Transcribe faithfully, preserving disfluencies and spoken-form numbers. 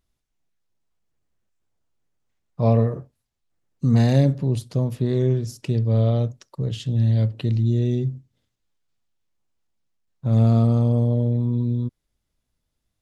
और मैं पूछता हूँ फिर इसके बाद क्वेश्चन है आपके लिए।